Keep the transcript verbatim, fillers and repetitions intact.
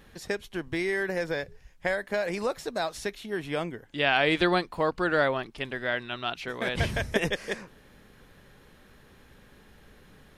His hipster beard, has a haircut. He looks about six years younger. Yeah, I either went corporate or I went kindergarten. I'm not sure which.